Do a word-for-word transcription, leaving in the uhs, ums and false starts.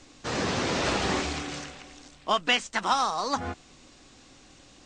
Or best of all...